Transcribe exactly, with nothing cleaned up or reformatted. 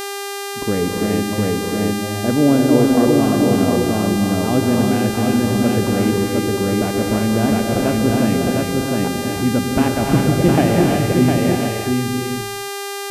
great, great, great, great. Everyone always harps on, always harps on, you know, Alexander Mattison is such a great, such a great backup running back, but that's the thing, that's the thing. He's a backup. Yeah, yeah, yeah, yeah. He's,